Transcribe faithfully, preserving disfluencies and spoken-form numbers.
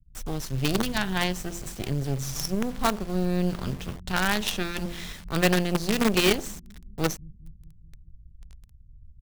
Wo es weniger heiß ist, ist die Insel super grün und total schön. Und wenn du in den Süden gehst, wo es